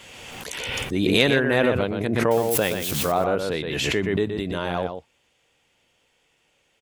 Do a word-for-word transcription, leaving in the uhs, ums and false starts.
The Internet of Uncontrolled Things brought us a distributed denial